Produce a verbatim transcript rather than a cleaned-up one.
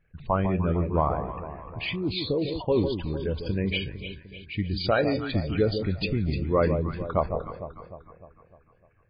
to find another ride. But she was so close to her destination, she decided to just continue riding with the couple.